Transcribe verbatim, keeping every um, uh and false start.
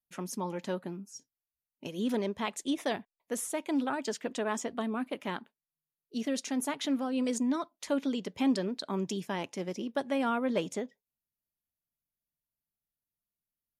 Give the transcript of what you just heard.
from smaller tokens. It even impacts Ether, the second largest crypto asset by market cap. Ether's transaction volume is not totally dependent on DeFi activity, but they are related.